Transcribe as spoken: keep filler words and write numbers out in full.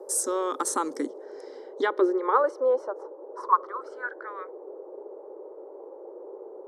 с осанкой. Я позанималась месяц, смотрю в зеркало.